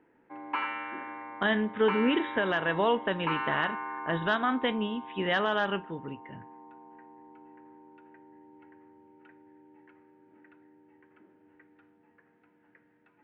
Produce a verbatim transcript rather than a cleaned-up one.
En produir-se la revolta militar es va mantenir fidel a la República.